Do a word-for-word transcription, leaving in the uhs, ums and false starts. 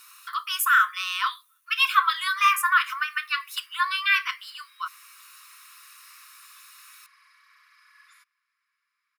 แต่ก็ปีสามแล้วไม่ได้ทำมาเรื่องแรกซะหน่อยทำไมมันยังผิดเรื่องง่ายๆแบบนี้อยู่อะ